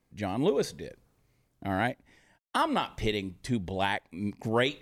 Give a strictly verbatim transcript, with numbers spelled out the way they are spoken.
John Lewis did. All right. I'm not pitting two black, great